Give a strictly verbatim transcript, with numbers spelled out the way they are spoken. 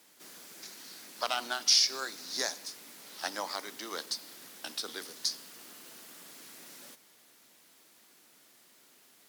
But I'm not sure yet I know how to do it and to live it.